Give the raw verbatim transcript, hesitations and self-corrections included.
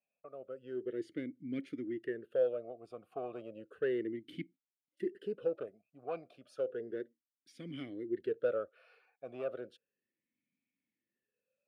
I don't know about you, but I spent much of the weekend following what was unfolding in Ukraine. I mean, keep keep hoping. One keeps hoping that somehow it would get better, and the evidence